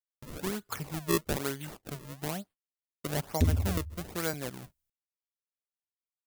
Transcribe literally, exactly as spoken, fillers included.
présidé par le vice-président, et la formation n'est plus solennelle.